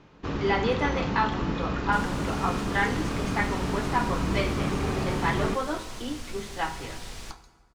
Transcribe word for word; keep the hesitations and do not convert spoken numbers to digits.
La dieta de A. A. australis está compuesta por peces, cefalópodos y crustáceos.